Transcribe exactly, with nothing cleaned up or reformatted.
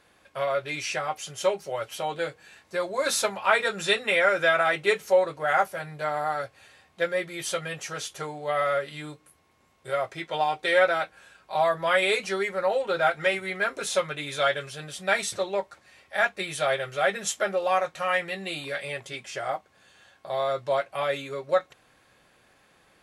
uh, these shops and so forth. So there, there were some items in there that I did photograph, and uh, there may be some interest to uh, you uh, people out there that are my age or even older that may remember some of these items, and it's nice to look at these items. I didn't spend a lot of time in the uh, antique shop, uh, but I uh, what